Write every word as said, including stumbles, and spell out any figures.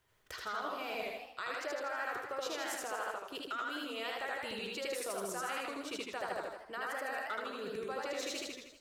हांव हें आयच्या काळांत कशें आसता की आमी हें आतां टिवीचेर सोंग्सां आयकून शिकतात, नाजाल्यार आमी युट्यूबाचेर शिकतात.